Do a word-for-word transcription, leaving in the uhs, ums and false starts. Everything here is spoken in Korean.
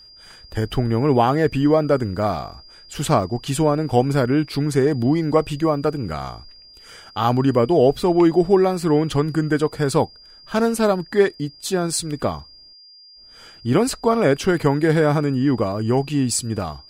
대통령을 왕에 비유한다든가 수사하고 기소하는 검사를 중세의 무인과 비교한다든가 아무리 봐도 없어 보이고 혼란스러운 전근대적 해석 하는 사람 꽤 있지 않습니까? 이런 습관을 애초에 경계해야 하는 이유가 여기에 있습니다.